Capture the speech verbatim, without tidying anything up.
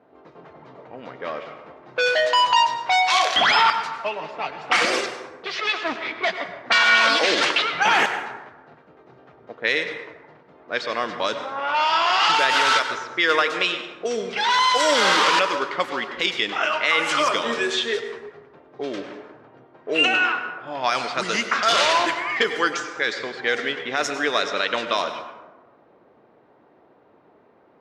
Oh my gosh. Oh! Hold on, stop, stop. Just listen. Oh. Okay. Life's unarmed, bud. Too bad you don't got the spear like me. Ooh. Ooh, another recovery taken, and he's gone. Ooh. Ooh. Oh, I almost had the... Oh. It works. This guy's so scared of me. He hasn't realized that I don't dodge.